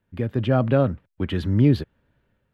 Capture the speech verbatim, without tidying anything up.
get the job done, which is music.